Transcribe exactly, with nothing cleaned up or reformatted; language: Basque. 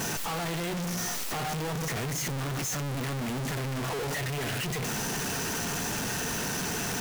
Hala ere, patio tradizional izan dira Mediterraneoko herri arkitekturak.